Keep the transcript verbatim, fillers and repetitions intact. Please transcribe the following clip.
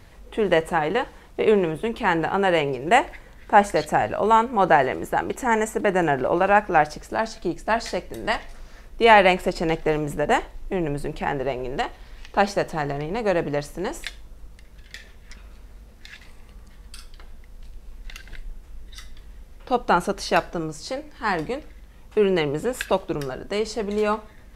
tül detaylı ve ürünümüzün kendi ana renginde taş detaylı olan modellerimizden bir tanesi. Beden aralığı olarak large X, large iki X large şeklinde. Diğer renk seçeneklerimizde de ürünümüzün kendi renginde taş detaylarını yine görebilirsiniz. Toptan satış yaptığımız için her gün ürünlerimizin stok durumları değişebiliyor.